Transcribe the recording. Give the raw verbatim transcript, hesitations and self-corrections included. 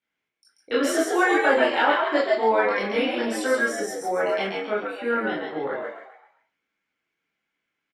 It was supported by the Output Board, Enabling Services Board, and Procurement Board.